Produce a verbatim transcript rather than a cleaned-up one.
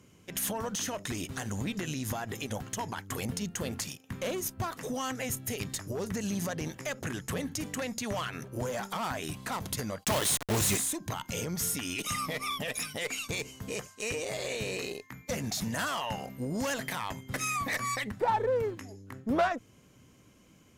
It followed shortly and we delivered in October twenty twenty. Ace Park One Estate was delivered in April twenty twenty-one, where I, Captain Otosh, was your super M C. And now, welcome. Karibu.